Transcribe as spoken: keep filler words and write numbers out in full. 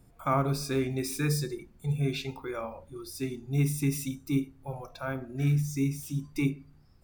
how to say necessity in Haitian Creole. You'll say nécessité one more time. Nécessité.